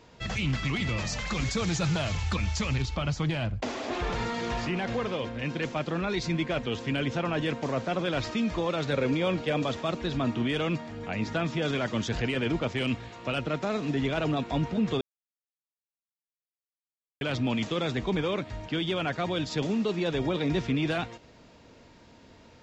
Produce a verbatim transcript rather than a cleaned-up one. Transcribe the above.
Incluidos, Colchones Aznar, colchones para soñar. Sin acuerdo entre patronal y sindicatos, finalizaron ayer por la tarde las cinco horas de reunión que ambas partes mantuvieron a instancias de la Consejería de Educación para tratar de llegar a, una, a un punto de las monitoras de comedor que hoy llevan a cabo el segundo día de huelga indefinida